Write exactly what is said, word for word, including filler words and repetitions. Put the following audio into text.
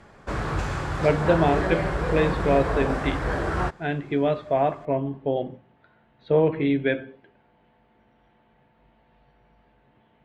But the marketplace was empty, and he was far from home. So he wept.